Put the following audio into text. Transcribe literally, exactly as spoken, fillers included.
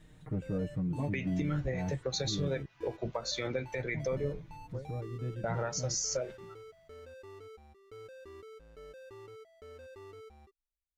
Víctimas de este proceso de ocupación del territorio, las razas